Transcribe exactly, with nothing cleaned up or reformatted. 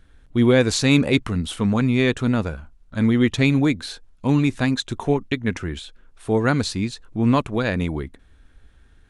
We wear the same aprons from one year to another, and we retain wigs, only thanks to court dignitaries, for Ramesses will not wear any wig.